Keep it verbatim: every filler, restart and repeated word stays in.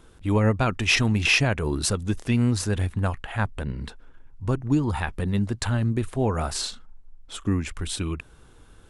You are about to show me shadows of the things that have not happened, but will happen in the time before us, Scrooge pursued.